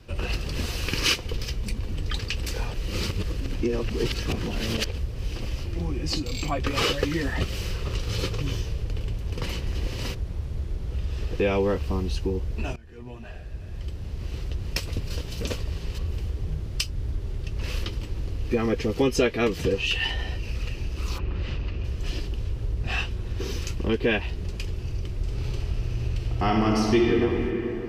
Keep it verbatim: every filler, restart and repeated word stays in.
Yeah, it's front line. Boy, this is a pipe out right here. Yeah, we're at Fonda School. Another good one. Behind my truck. One sec, I have a fish. Okay. I'm on speaker now.